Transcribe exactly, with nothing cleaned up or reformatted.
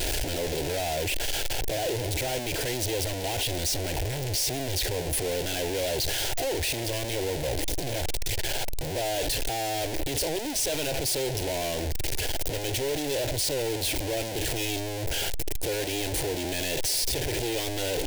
went over to the garage. But it was driving me crazy as I'm watching this. I'm like, where have I seen this girl before? And then I realized, oh, she's on the World. Yeah. But um, it's only seven episodes long. The majority of the episodes run between thirty and forty minutes. Typically on the